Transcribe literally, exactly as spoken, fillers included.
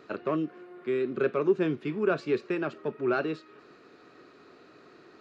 cartón que reproducen figuras y escenas populares